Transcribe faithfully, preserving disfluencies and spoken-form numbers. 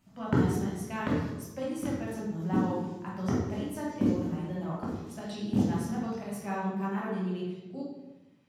Platná es em eska s päťdesiat percent zľavou, a to za tridsať eur na jeden rok. Stačí ísť na sme bodka es ká lomka narodeniny ku